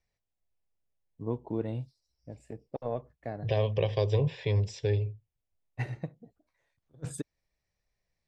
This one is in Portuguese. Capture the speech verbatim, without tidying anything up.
Loucura, hein? Ia ser top, cara. Dava pra fazer um filme disso aí.